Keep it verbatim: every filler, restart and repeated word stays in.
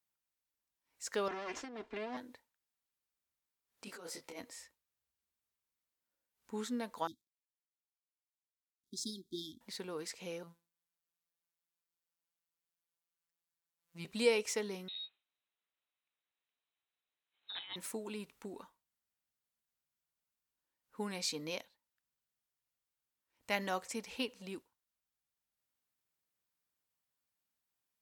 Skriver du altid med blyant? De går til dans. Bussen er grøn. Vi ser en bjørn i zoologisk have. Vi bliver ikke så længe. En fugl i et bur. Hun er genert. Der er nok til et helt liv.